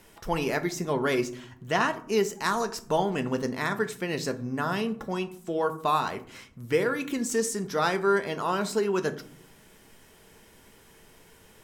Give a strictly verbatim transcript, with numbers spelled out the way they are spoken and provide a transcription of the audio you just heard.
twenty every single race. That is Alex Bowman with an average finish of nine point four five. Very consistent driver, and honestly with a